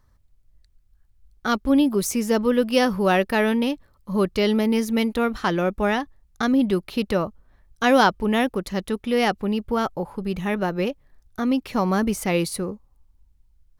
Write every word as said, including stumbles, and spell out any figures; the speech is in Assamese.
আপুনি গুচি যাবলগীয়া হোৱাৰ কাৰণে হোটেল মেনেজমেণ্টৰ ফালৰ পৰা আমি দুঃখিত আৰু আপোনাৰ কোঠাটোক লৈ আপুনি পোৱা অসুবিধাৰ বাবে আমি ক্ষমা বিচাৰিছোঁ।